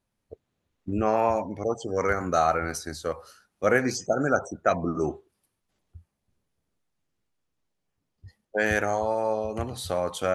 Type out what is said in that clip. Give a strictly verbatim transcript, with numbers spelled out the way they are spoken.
No, però ci vorrei andare, nel senso, vorrei visitarmi la città blu, però non lo so, cioè